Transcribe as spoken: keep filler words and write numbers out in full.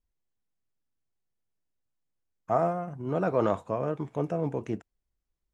Ah, no la conozco. A ver, contame un poquito.